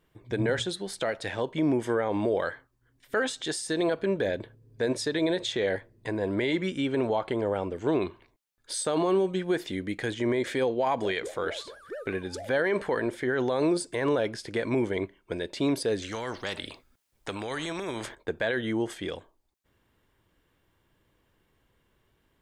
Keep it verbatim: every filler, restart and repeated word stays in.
The nurses will start to help you move around more. First just sitting up in bed, then sitting in a chair, and then maybe even walking around the room. Someone will be with you because you may feel wobbly at first, but it is very important for your lungs and legs to get moving when the team says you're ready. The more you move, the better you will feel.